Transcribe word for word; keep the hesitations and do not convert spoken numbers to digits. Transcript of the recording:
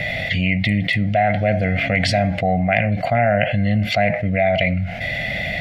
Due to bad weather, for example, might require an in-flight rerouting.